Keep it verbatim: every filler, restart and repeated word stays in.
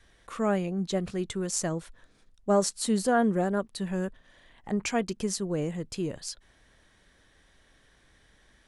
crying gently to herself, whilst Suzanne ran up to her and tried to kiss away her tears.